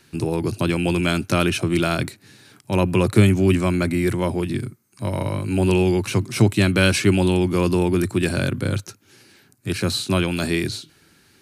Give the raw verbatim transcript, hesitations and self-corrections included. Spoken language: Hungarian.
dolgot, nagyon monumentális a világ. Alapból a könyv úgy van megírva, hogy a monológok, sok, sok ilyen belső monológgal dolgozik ugye Herbert, és ez nagyon nehéz